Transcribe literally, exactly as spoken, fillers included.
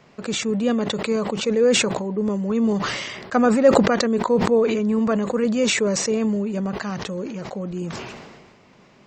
wakishuhudia matokeo ya kucheleweshwa kwa huduma muhimu kama vile kupata mikopo ya nyumba na kurejeshwa sehemu ya makato ya kodi.